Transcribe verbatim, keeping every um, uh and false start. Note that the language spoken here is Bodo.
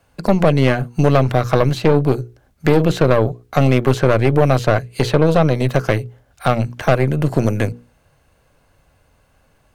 बे कम्पानिया मुलाम्फा खालामसेयावबो बे बोसोराव आंनि बोसोरारि ब'नासआ एसेल' जानायनि थाखाय आं थारैनो दुखु मोनदों।